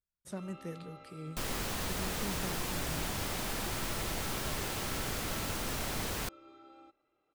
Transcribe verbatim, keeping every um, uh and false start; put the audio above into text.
a meterlo que...